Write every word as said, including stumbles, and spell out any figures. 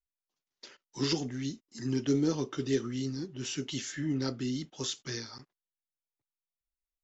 Aujourd'hui, il ne demeure que des ruines de ce qui fut une abbaye prospère.